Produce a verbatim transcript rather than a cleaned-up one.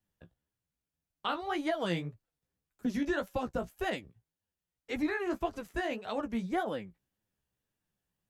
I'm only yelling because you did a fucked up thing. If you didn't do a fucked up thing, I wouldn't be yelling.